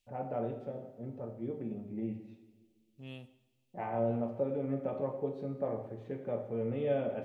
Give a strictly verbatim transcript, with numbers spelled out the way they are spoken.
هتعدي على اتش ار انترفيو بالانجليزي. امم. يعني نفترض ان انت هتروح كول سنتر في الشركه الفلانيه